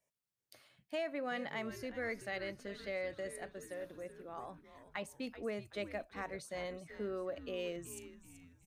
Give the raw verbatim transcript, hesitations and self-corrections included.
Hey everyone, I'm super excited to share this episode with you all. I speak with Jacob Patterson, who is